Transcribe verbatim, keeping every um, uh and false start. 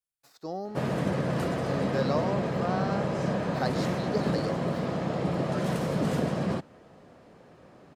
هفتم انقلاب و تجدید حیات.